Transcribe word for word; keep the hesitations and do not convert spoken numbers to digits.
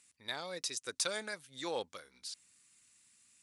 Now it is the turn of your bones.